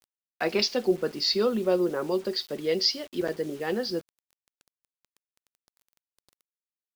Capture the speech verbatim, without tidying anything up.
Aquesta competició li va donar molta experiència i va tenir ganes de triomfar.